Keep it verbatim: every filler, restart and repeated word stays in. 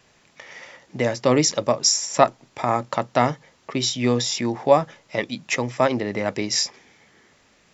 There are stories about Sat Pal Khattar Chris Yeo Siew Hua and Yip Cheong Fun in the database